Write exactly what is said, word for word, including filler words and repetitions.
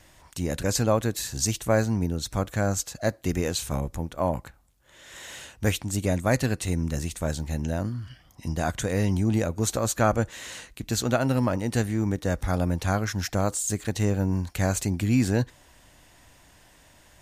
Die Adresse lautet sichtweisen podcast at d b s v punkt org. Möchten Sie gern weitere Themen der Sichtweisen kennenlernen? In der aktuellen Juli-August-Ausgabe gibt es unter anderem ein Interview mit der parlamentarischen Staatssekretärin Kerstin Griese.